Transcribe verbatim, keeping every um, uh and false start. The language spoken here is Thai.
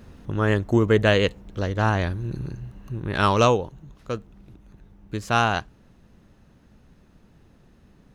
ทำไมอย่างกูไปไดเอทอะไรได้อะไม่เอาแล้วก็พิซซ่า